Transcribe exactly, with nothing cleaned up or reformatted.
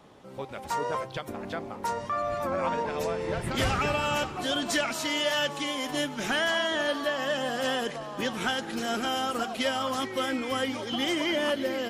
خذ نفس خذ نفس جمع جمع يا عرب ترجع شي اكيد بحالك، بيضحك نهارك يا وطن ويليلك.